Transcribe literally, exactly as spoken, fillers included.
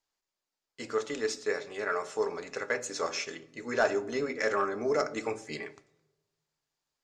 I cortili esterni erano a forma di trapezi isosceli, i cui lati obliqui erano le mura di confine.